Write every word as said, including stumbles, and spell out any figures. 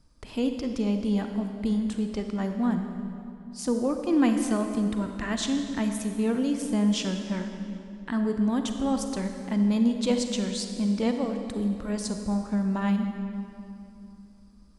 hated the idea of being treated like one. So working myself into a passion, I severely censured her, and with much bluster and many gestures endeavored to impress upon her mind